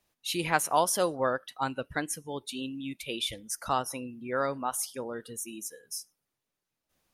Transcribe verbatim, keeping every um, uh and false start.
She has also worked on the principal gene mutations causing neuromuscular diseases.